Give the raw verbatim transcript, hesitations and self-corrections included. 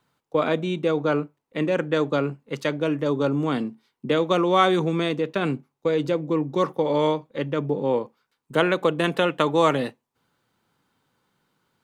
ko adi dewgal e nder dewgal e caggal dewgal mumen. Dewgal wawi humede tan ko e jabgol gorko o e debbo o. Galle ko dental tagore.